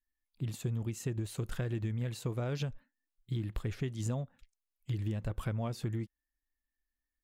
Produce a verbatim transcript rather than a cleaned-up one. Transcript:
Il se nourrissait de sauterelles et de miel sauvage. Il prêchait disant « Il vient après moi celui